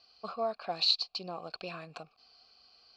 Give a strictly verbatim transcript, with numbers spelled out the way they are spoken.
People who are crushed do not look behind them.